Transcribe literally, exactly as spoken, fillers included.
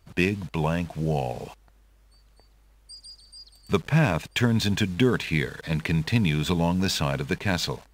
big blank wall. The path turns into dirt here and continues along the side of the castle.